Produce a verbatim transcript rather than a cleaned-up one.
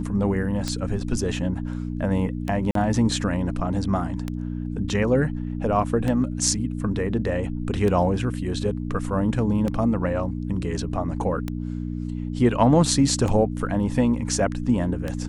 from the weariness of his position and the agonizing strain upon his mind. The jailer had offered him a seat from day to day, but he had always refused it, preferring to lean upon the rail and gaze upon the court. He had almost ceased to hope for anything except the end of it,